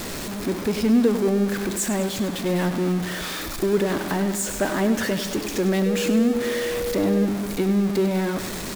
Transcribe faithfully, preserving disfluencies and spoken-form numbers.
mit Behinderung bezeichnet werden oder als beeinträchtigte Menschen, denn in der